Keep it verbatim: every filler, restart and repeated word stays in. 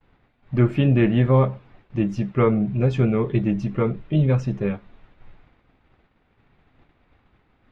Dauphine délivre des diplômes nationaux et des diplômes universitaires.